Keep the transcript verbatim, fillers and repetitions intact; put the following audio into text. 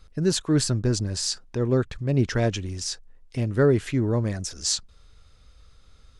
In this gruesome business there lurked many tragedies and very few romances.